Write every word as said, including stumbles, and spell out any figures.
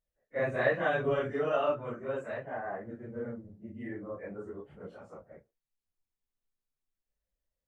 كان ساعتها جوارديولا اه جوارديولا ساعتها جبت الدوري الجديد اللي هو كان نازل مش احسن حاجه.